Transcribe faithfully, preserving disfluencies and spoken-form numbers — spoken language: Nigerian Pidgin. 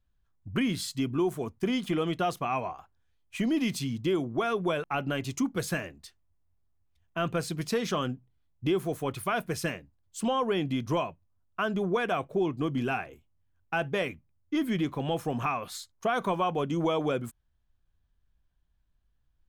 Breeze dey blow for three kilometers per hour. Humidity dey well well at ninety-two percent. And precipitation dey for forty-five percent. Small rain dey drop and the weather cold no be lie. Abeg, if you dey comot from house, try cover body well well before